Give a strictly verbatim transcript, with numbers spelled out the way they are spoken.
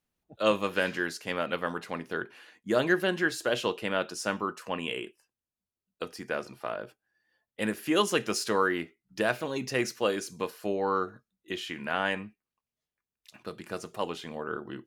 of Avengers came out November twenty-third. Young Avengers Special came out December twenty-eighth of two thousand five. And it feels like the story definitely takes place before issue nine. But because of publishing order, we